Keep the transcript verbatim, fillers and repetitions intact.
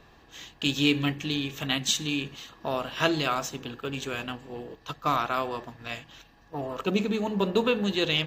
कि ये mentally, financially और हेल्थ लिहाज से बिल्कुल ही जो है ना वो थका आ रहा हुआ बंदा है। और कभी कभी उन बंदों पे मुझे रहम